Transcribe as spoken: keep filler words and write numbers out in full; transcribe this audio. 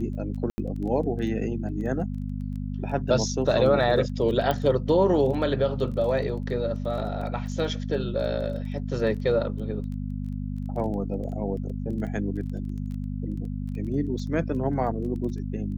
كل الادوار وهي ايه مليانه لحد ما بس توصل تقريبا لكده. عرفته لاخر دور وهم اللي بياخدوا البواقي وكده، فانا حاسس انا شفت ال- حته زي كده قبل كده. هو ده بقى، هو ده فيلم حلو جدا يعني، فيلم جميل، وسمعت ان هم عملوا له جزء تاني.